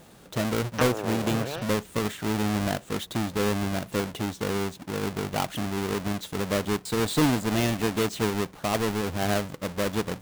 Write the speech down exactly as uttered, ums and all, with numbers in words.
tender, both oh, readings, yeah. both first reading and that first Tuesday, and then that third Tuesday is really the adoption of the ordinance for the budget. So as soon as the manager gets here, we'll probably have a budget